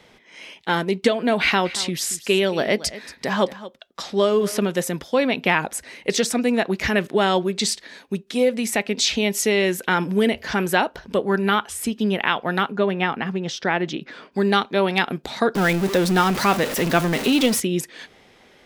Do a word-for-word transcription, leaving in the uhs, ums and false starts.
Um, they don't know how, how to scale, scale it, it to help, to help close some of this employment gaps. It's just something that we kind of, well, we just, we give these second chances um, when it comes up, but we're not seeking it out. We're not going out and having a strategy. We're not going out and partnering with those nonprofits and government agencies